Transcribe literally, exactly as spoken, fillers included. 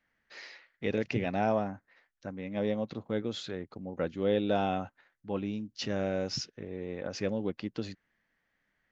era el que ganaba. También habían otros juegos eh, como Rayuela, Bolinchas, eh, hacíamos huequitos y